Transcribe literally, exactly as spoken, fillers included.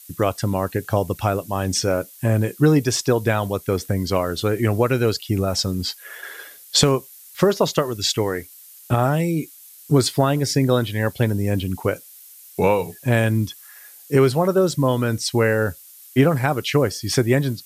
brought to market called the Pilot Mindset. And it really distilled down what those things are. So, you know, what are those key lessons? So first, I'll start with the story. I was flying a single engine airplane and the engine quit. Whoa. And it was one of those moments where you don't have a choice. You said the engine's